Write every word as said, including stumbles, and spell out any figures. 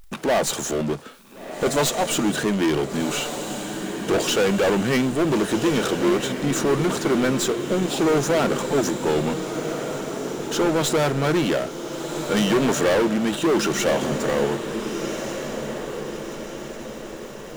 plaatsgevonden. Het was absoluut geen wereldnieuws. Toch zijn daaromheen wonderlijke dingen gebeurd die voor nuchtere mensen ongeloofwaardig overkomen. Zo was daar Maria, een jonge vrouw die met Jozef zou gaan trouwen.